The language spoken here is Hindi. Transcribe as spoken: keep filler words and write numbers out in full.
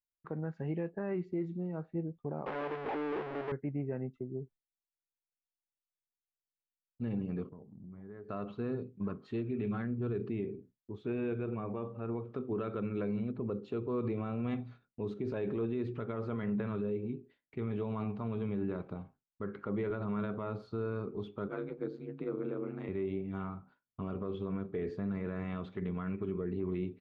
करना सही रहता है इस एज में, या फिर थोड़ा और उनको लिबर्टी दी जानी चाहिए? नहीं नहीं, देखो मेरे हिसाब से बच्चे की डिमांड जो रहती है उसे अगर माँ बाप हर वक्त पूरा करने लगेंगे तो बच्चे को दिमाग में उसकी साइकोलॉजी इस प्रकार से मेंटेन हो जाएगी कि मैं जो मांगता हूँ मुझे मिल जाता है। बट कभी अगर हमारे पास उस प्रकार की फैसिलिटी अवेलेबल नहीं रही, या हमारे पास उस समय पैसे नहीं रहे हैं, उसकी डिमांड कुछ बढ़ी हुई,